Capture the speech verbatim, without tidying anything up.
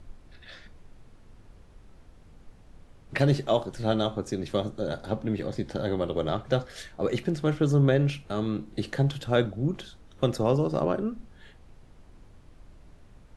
Kann ich auch total nachvollziehen. Ich war, äh, habe nämlich auch die Tage mal darüber nachgedacht. Aber ich bin zum Beispiel so ein Mensch, ähm, ich kann total gut von zu Hause aus arbeiten.